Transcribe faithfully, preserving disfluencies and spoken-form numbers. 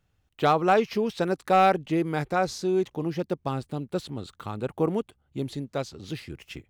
چاولایہ چھُ صنعت کار جے مہتاہَس سۭتۍ کنۄہ شیتھ پنژنمتھ منٛز خانٛدر کوٚرمُت، ییٚمہِ سٕنٛدۍ تس زٕ شُرۍ چھِ۔